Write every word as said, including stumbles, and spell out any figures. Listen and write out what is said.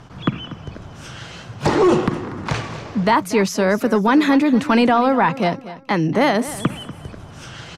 That's your serve with a one hundred twenty dollar racket. And this